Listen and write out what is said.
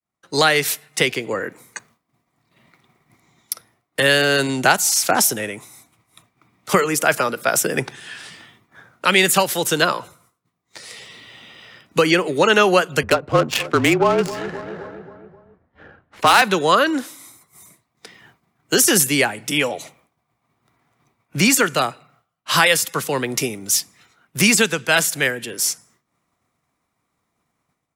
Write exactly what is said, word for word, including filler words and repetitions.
life-taking word. And that's fascinating. Or at least I found it fascinating. I mean, it's helpful to know. But you don't want to know what the gut punch for me was? Five to one? This is the ideal. These are the highest performing teams. These are the best marriages.